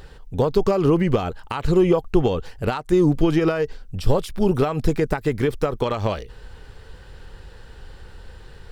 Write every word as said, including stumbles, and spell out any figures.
গতকাল রবিবার আঠারোই অক্টোবর রাতে উপজেলায় ঝযপুর গ্রাম থেকে তাকে গ্রেফতার করা হয়।